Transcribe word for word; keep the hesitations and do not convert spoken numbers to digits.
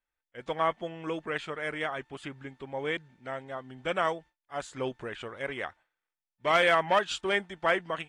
Ito nga pong low pressure area ay posibleng tumawid ng uh, Mindanao as low pressure area. By uh, March twenty-fifth, makikita